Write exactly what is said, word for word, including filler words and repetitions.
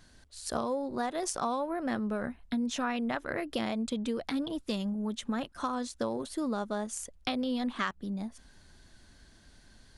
So let us all remember and try never again to do anything which might cause those who love us any unhappiness.